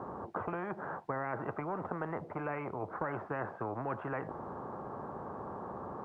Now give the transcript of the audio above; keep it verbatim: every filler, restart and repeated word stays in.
clue, whereas if we want to manipulate or process or modulate